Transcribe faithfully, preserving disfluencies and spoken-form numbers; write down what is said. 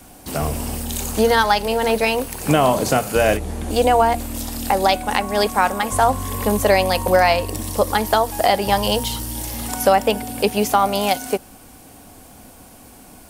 Don't. Do you not like me when I drink? No, it's not that. You know what? I like my, I'm really proud of myself, considering like where I put myself at a young age. So I think if you saw me at fifteen,